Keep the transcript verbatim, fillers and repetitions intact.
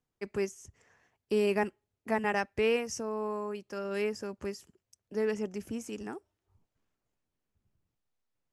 que pues eh, gan- ganar a peso y todo eso, pues debe ser difícil, ¿no?